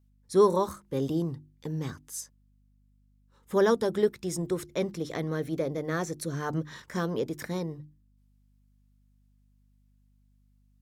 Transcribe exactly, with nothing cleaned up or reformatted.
So roch Berlin im März. Vor lauter Glück, diesen Duft endlich einmal wieder in der Nase zu haben, kamen ihr die Tränen.